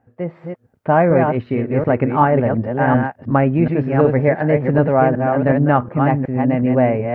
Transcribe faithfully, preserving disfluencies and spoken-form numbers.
This thyroid issue is like an island, and my uterus is over here, and it's another island, and they're not connected in any way.